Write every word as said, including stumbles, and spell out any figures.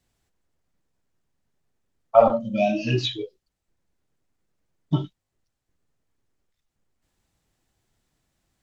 اه تبقى الهيلث شويه.